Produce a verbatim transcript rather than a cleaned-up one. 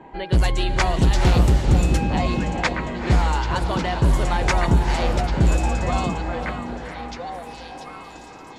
Niggas like D-Bro. Hey, yeah, I smoke that with my bro. Hey, bro.